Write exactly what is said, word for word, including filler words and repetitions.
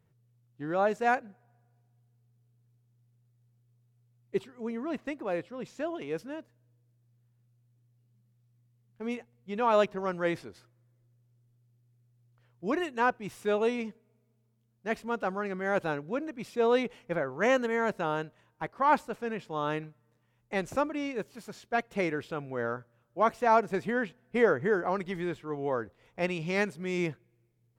You realize that? It's, when you really think about it, it's really silly, isn't it? I mean, you know I like to run races. Wouldn't it not be silly? Next month I'm running a marathon. Wouldn't it be silly if I ran the marathon, I crossed the finish line, and somebody that's just a spectator somewhere walks out and says, Here's, here, here, I want to give you this reward. And he hands me